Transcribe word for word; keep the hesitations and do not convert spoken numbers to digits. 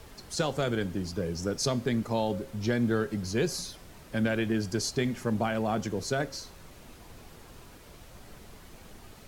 self-evident these days that something called gender exists and that it is distinct from biological sex?